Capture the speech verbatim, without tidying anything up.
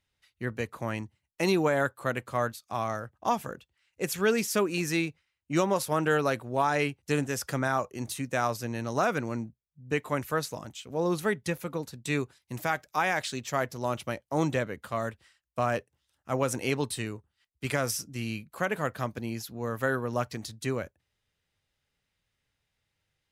your Bitcoin anywhere credit cards are offered. It's really so easy. You almost wonder, like, why didn't this come out in two thousand eleven when Bitcoin first launched? Well, it was very difficult to do. In fact, I actually tried to launch my own debit card, but I wasn't able to because the credit card companies were very reluctant to do it.